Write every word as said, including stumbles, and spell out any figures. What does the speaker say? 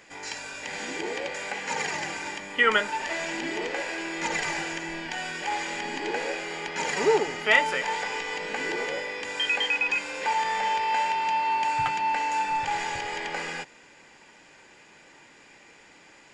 Human. Ooh, fancy.